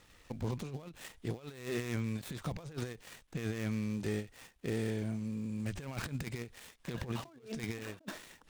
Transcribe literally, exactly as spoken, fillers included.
vosotros igual igual eh, sois capaces de, de, de, de eh, meter más gente que, que el político este que